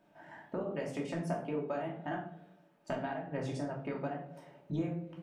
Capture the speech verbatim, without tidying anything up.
तो रेस्ट्रिक्शन सबके ऊपर है है ना, समझ में आ रहा है, रेस्ट्रिक्शन सबके ऊपर है। ये